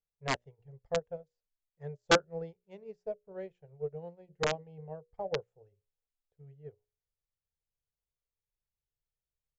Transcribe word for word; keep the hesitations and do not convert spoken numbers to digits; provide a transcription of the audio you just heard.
Nothing can part us, and certainly any separation would only draw me more powerfully to you.